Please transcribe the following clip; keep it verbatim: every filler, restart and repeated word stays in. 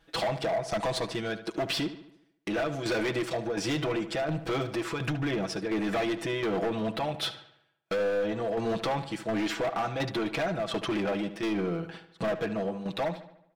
trente, quarante, cinquante centimètres au pied. Et là, vous avez des framboisiers dont les cannes peuvent des fois doubler. Hein, c'est-à-dire qu'il y a des variétés euh, remontantes euh, et non remontantes qui font jusqu'à un mètre de canne, hein, surtout les variétés euh, ce qu'on appelle non remontantes.